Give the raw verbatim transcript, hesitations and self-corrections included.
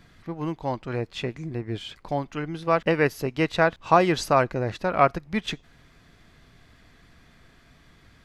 ve bunun kontrol et şeklinde bir kontrolümüz var. Evetse geçer. Hayırsa arkadaşlar artık bir çık